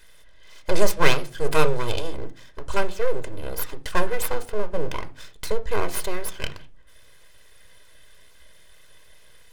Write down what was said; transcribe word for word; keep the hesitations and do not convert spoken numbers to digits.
and his wife, who then lay in, upon hearing the news, had thrown herself from a window two pair of stairs high.